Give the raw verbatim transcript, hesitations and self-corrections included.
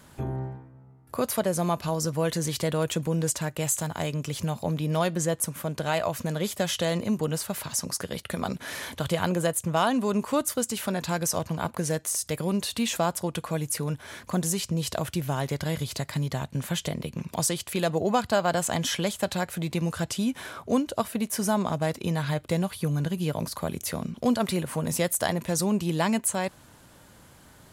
Kurz vor der Sommerpause wollte sich der Deutsche Bundestag gestern eigentlich noch um die Neubesetzung von drei offenen Richterstellen im Bundesverfassungsgericht kümmern. Doch die angesetzten Wahlen wurden kurzfristig von der Tagesordnung abgesetzt. Der Grund, die schwarz-rote Koalition konnte sich nicht auf die Wahl der drei Richterkandidaten verständigen. Aus Sicht vieler Beobachter war das ein schlechter Tag für die Demokratie und auch für die Zusammenarbeit innerhalb der noch jungen Regierungskoalition. Und am Telefon ist jetzt eine Person, die lange Zeit